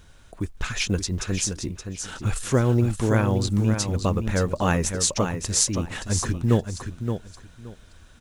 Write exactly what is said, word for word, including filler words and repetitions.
with passionate intensity, her frowning brows meeting above a pair of eyes that struggled to see and could not.